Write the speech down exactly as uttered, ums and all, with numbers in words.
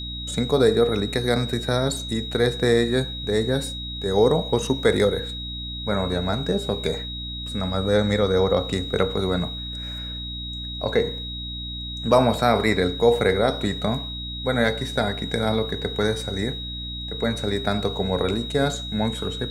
cinco de ellos reliquias garantizadas y tres de ellas, de ellas de oro o superiores. Bueno, ¿diamantes o qué? Pues nada más veo, miro de oro aquí, pero pues bueno. Ok, vamos a abrir el cofre gratuito. Bueno, y aquí está, aquí te da lo que te puede salir. Te pueden salir tanto como reliquias, monstruos